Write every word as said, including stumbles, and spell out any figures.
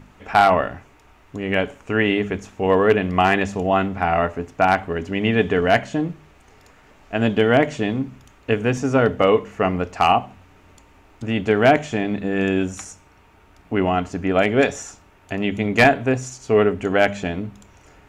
power. We got three if it's forward and minus one power if it's backwards. We need a direction. And the direction, if this is our boat from the top, the direction is, we want it to be like this. And you can get this sort of direction